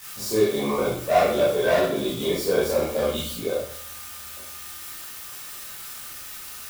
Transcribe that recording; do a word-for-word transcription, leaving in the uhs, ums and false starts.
en un altar lateral de la iglesia de Santa Brígida.